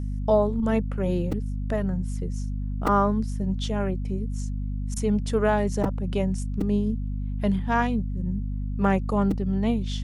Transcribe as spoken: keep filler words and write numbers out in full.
All my prayers, penances, alms, and charities seem to rise up against me and heighten my condemnation.